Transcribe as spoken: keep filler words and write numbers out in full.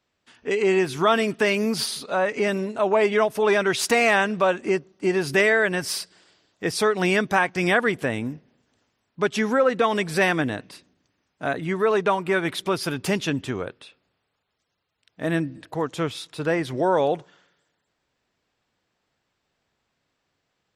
It is running things uh, in a way you don't fully understand, but it, it is there and it's, it's certainly impacting everything. But you really don't examine it. Uh, you really don't give explicit attention to it. And in of course, today's world,